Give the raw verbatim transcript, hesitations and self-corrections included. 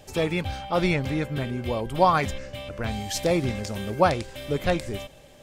Stadium are the envy of many worldwide. A brand new stadium is on the way, located